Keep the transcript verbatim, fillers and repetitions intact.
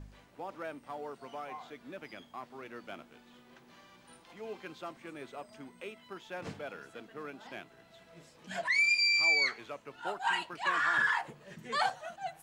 Quadram Power provides significant operator benefits. Fuel consumption is up to eight percent better than current standards. Power is up to fourteen percent higher.